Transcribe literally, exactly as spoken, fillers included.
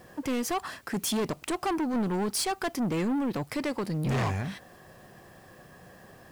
상태에서 그 뒤에 넓적한 부분으로 치약 같은 내용물을 넣게 되거든요. 네.